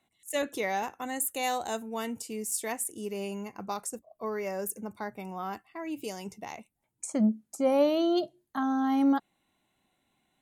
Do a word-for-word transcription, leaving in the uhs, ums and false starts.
So, Kira, on a scale of one to stress eating a box of Oreos in the parking lot, how are you feeling today? Today, I'm